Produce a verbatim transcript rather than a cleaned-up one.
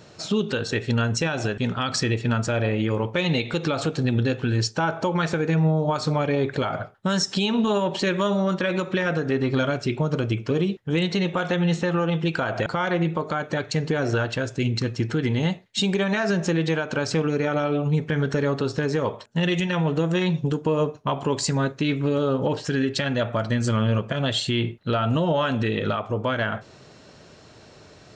sută se finanțează din axe de finanțare europene, cât la sută din bugetul de stat, tocmai să vedem o asumare clară. În schimb, observăm o întreagă pleiadă de declarații contradictorii venite din partea ministerelor implicate, care, din păcate, accentuează această incertitudine și îngreunează înțelegerea traseului real al implementării autostrăzii opt. În regiunea Moldovei, după aproximativ optsprezece ani de apartenență la Uniunea Europeană și la nouă ani de la aprobarea